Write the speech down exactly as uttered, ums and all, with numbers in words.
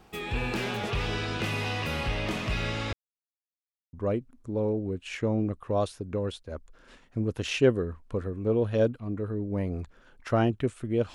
Bright glow which shone across the doorstep, and with a shiver put her little head under her wing, trying to forget